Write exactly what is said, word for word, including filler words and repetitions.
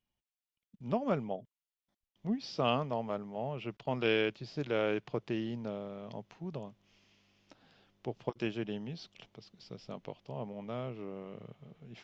Normalement. Oui, sain, normalement. Je prends les, tu sais, la- les protéines euh, en poudre pour protéger les muscles, parce que ça c'est important. À mon âge, euh, il